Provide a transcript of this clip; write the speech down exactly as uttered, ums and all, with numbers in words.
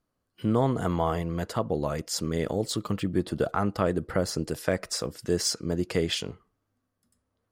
Non-amine metabolites may also contribute to the antidepressant effects of this medication.